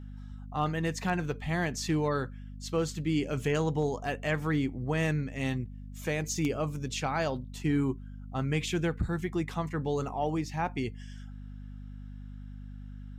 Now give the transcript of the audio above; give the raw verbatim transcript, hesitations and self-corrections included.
Um, and it's kind of the parents who are supposed to be available at every whim and fancy of the child to um, make sure they're perfectly comfortable and always happy.